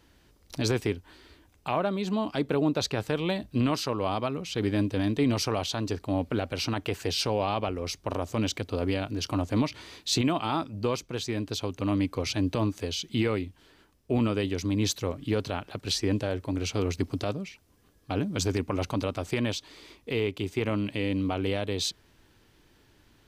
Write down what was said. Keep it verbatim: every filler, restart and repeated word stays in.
Es decir, ahora mismo hay preguntas que hacerle no solo a Ábalos, evidentemente, y no solo a Sánchez como la persona que cesó a Ábalos por razones que todavía desconocemos, sino a dos presidentes autonómicos entonces y hoy, uno de ellos ministro y otra la presidenta del Congreso de los Diputados, ¿vale? Es decir, por las contrataciones eh, que hicieron en Baleares